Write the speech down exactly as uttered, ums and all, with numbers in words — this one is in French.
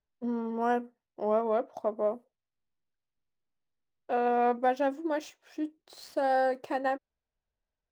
Mmh, ouais, ouais, ouais, pourquoi pas. Heu, bah, j'avoue, moi, je suis plus, heu, canapé.